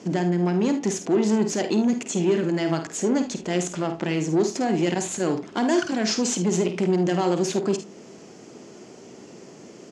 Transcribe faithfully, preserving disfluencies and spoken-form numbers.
В данный момент используется инактивированная вакцина китайского производства Veracell. Она хорошо себя зарекомендовала высокой